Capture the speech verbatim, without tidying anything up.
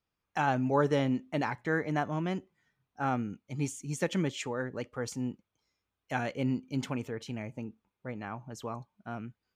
uh, more than an actor in that moment. Um, and he's he's such a mature like person uh, in in twenty thirteen, I think, right now as well. Um,